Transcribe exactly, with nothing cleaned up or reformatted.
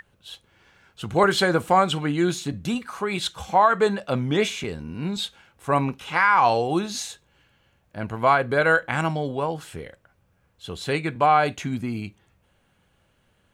Supporters say the funds will be used to decrease carbon emissions from cows and provide better animal welfare. So say goodbye to the